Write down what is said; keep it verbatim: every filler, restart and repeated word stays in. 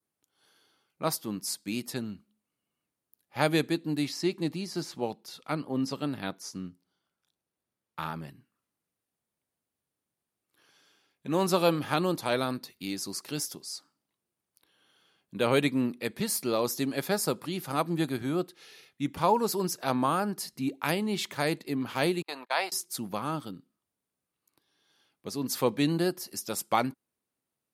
Lasst uns beten. Herr, wir bitten dich, segne dieses Wort an unseren Herzen. Amen. In unserem Herrn und Heiland Jesus Christus. In der heutigen Epistel aus dem Epheserbrief haben wir gehört, wie Paulus uns ermahnt, die Einigkeit im Heiligen Geist zu wahren. Was uns verbindet, ist das Band